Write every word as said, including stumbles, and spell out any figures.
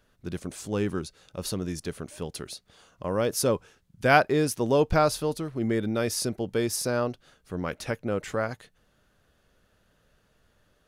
the different flavors of some of these different filters. All right, so that is the low pass filter. We made a nice simple bass sound for my techno track.